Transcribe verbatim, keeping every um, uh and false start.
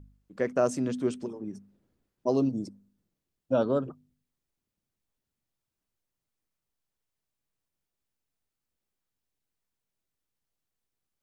O que é que está assim nas tuas playlists? Fala-me disso. Já agora?